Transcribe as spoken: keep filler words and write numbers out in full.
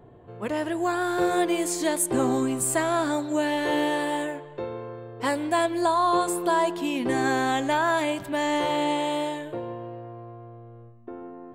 where everyone is just going somewhere, and I'm lost like in a nightmare.